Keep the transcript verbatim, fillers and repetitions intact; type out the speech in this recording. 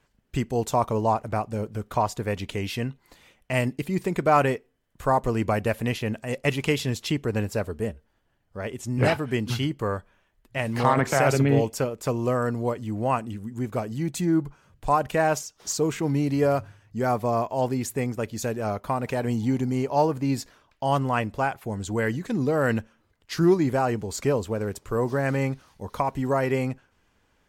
people talk a lot about the, the cost of education. And if you think about it properly, by definition, education is cheaper than it's ever been, right? It's never yeah. been cheaper and more Khan accessible to, to learn what you want. You, we've got YouTube, podcasts, social media. You have uh, all these things, like you said, uh, Khan Academy, Udemy, all of these online platforms where you can learn truly valuable skills, whether it's programming or copywriting,